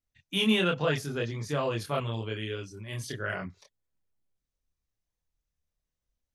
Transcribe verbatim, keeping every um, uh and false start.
any of the places that you can see all these fun little videos and Instagram.